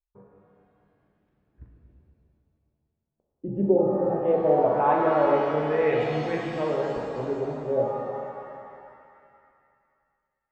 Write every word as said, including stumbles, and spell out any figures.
Y tipo, o sea, que por la playa es donde siempre he escuchado eso, donde